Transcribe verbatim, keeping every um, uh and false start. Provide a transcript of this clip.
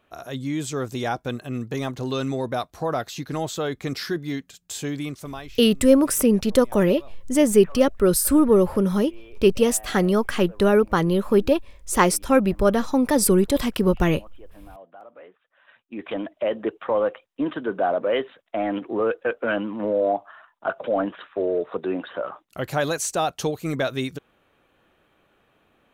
a user of the app and, and being able to learn more about products, you can also contribute to the information. এইটোৱে মোক চিন্তিত কৰে যে যেতিয়া প্ৰচুৰ বৰষুণ হয় তেতিয়া স্থানীয় খাদ্য আৰু পানীৰ সৈতে স্বাস্থ্যৰ বিপদাশংকা জড়িত থাকিব পাৰে। You can add the product into the database and earn more uh, coins for, for doing so. Okay, let's start talking about the, the